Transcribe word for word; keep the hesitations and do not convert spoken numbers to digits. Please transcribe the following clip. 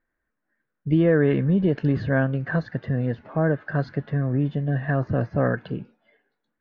The area immediately surrounding Saskatoon is part of Saskatoon Regional Health Authority.